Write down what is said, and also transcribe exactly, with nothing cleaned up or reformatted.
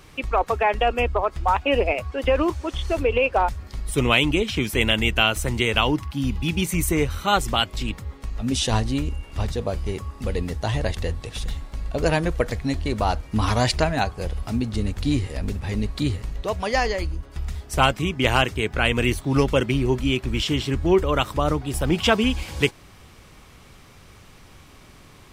की प्रोपेगेंडा में बहुत माहिर है, तो जरूर कुछ तो मिलेगा। सुनवाएंगे शिवसेना नेता संजय राउत की बीबीसी से खास बातचीत। अमित शाह जी भाजपा के बड़े नेता है, राष्ट्रीय अध्यक्ष है। अगर हमें पटकने की बात महाराष्ट्र में आकर अमित जी ने की है, अमित भाई ने की है, तो अब मजा आ जाएगी। साथ ही बिहार के प्राइमरी स्कूलों पर भी होगी एक विशेष रिपोर्ट और अखबारों की समीक्षा भी।